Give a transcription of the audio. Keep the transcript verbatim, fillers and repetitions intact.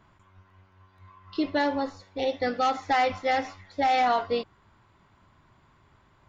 Cooper was named the Los Angeles Player of the Year.